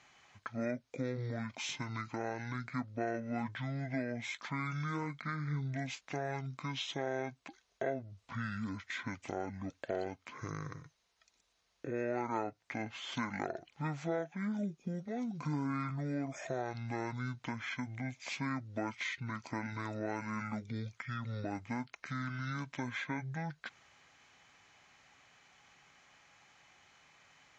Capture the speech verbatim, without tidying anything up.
दो को मुल्क से निकालने के बावजूद ऑस्ट्रेलिया के हिंदुस्तान के साथ अब भी अच्छे ताल्लुकात हैं। और अब तफसीला। वफाकी हुकूमत घरेलू और खानदानी तशद्दुद से बच निकलने वाले लोगों की मदद के लिए तशद्दुद